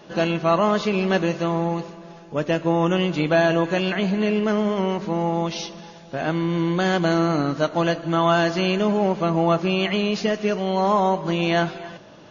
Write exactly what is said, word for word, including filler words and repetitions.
كالفراش المبثوث وتكون الجبال كالعهن المنفوش فأما من ثقلت موازينه فهو في عيشة راضية